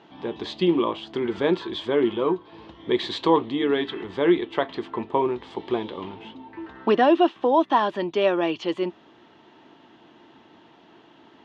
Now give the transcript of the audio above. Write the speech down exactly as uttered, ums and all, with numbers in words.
that the steam loss through the vents is very low makes the stork deaerator a very attractive component for plant owners. With over four thousand deaerators in